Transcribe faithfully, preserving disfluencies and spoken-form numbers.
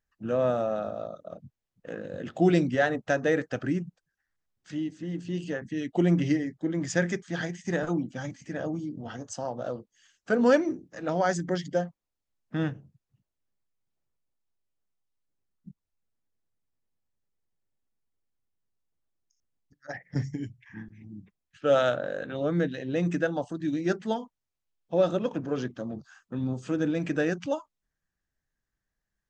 اللي هو آه، الكولينج يعني بتاع دايره التبريد. في في في في كولينج، هي كولينج سيركت، في حاجات كتيره قوي، في حاجات كتيره قوي وحاجات صعبه قوي. فالمهم اللي هو عايز البروجكت ده. مم. فالمهم ال- اللينك ده المفروض يطلع، هو يغير لكم البروجكت عموما. المفروض اللينك ده يطلع